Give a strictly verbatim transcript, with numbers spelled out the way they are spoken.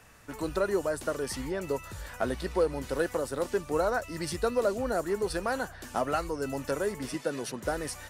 Al contrario, va a estar recibiendo al equipo de Monterrey para cerrar temporada y visitando Laguna, abriendo semana. Hablando de Monterrey, visitan los Sultanes